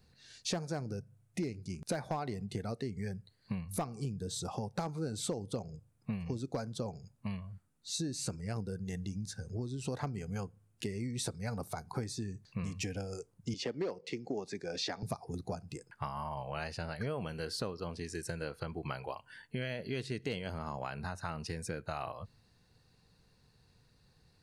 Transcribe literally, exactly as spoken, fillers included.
像这样的电影在花莲铁道电影院放映的时候，嗯、大部分的受众嗯或是观众嗯是什么样的年龄层，或者是说他们有没有给予什么样的反馈是你觉得以前没有听过这个想法或者观点？好，我来想想，因为我们的受众其实真的分布蛮广，因为因为其实电影院很好玩，它常常牵涉到